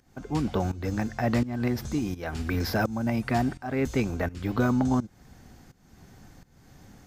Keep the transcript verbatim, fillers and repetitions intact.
Untung dengan adanya Lesti yang bisa menaikkan rating dan juga mengontrol